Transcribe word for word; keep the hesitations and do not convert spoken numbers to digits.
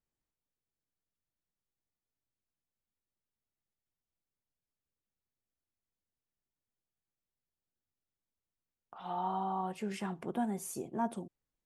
哦，就是这样不断的写，那总